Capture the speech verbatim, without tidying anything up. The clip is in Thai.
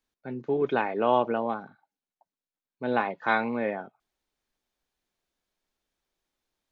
มันพูดหลายรอบแล้วอะ มันหลายครั้งเลยอะ